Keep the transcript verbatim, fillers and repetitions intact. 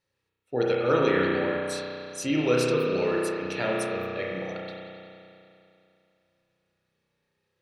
For the earlier lords, see List of lords and Counts of Egmont.